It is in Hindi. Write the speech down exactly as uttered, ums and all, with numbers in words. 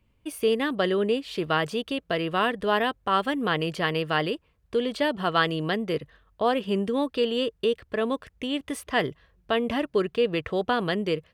सेना बलों ने शिवाजी के परिवार द्वारा पावन माने जाने वाले तुलजा भवानी मंदिर और हिंदुओं के लिए एक प्रमुख तीर्थ स्थल पंढरपुर के विठोबा मंदिर